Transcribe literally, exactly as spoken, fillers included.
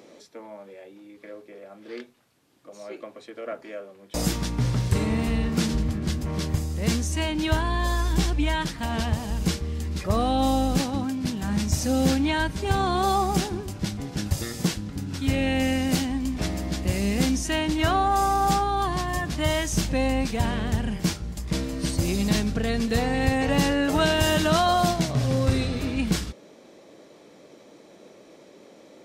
Esto de ahí creo que Andrei, como sí. el compositor, ha tirado mucho. Te enseño a viajar con la ensoñación. ¿Quién te enseñó a despegar sin emprender el vuelo?